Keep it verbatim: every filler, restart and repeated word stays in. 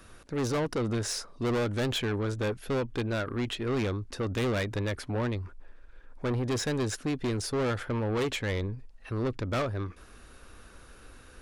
The result of this little adventure was that Philip did not reach Ilium till daylight the next morning, when he descended sleepy and sore from a way train and looked about him.